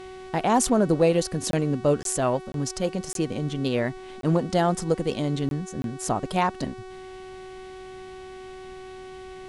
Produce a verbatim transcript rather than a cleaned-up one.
I asked one of the waiters concerning the boat itself and was taken to see the engineer and went down to look at the engines and saw the captain.